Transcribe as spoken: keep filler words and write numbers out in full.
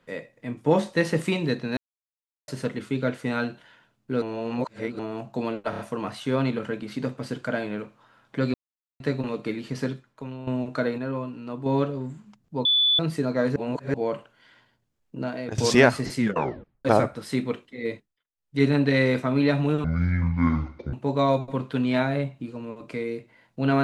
eh, en pos de ese fin de tener, se sacrifica al final lo como, como, como la formación y los requisitos para ser carabinero. Creo que mucha gente como que elige ser como carabinero no por vocación, sino que a veces como que por, na- eh, por Necesidad. necesidad. Claro. Exacto, sí, porque vienen de familias muy con pocas oportunidades y como que una